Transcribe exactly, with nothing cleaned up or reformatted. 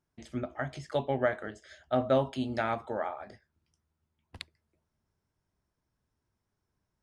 from the archaeological records of Veliki Novgorod.